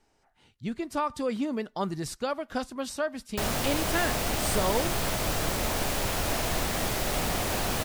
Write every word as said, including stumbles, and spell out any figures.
You can talk to a human on the Discover customer service team anytime. So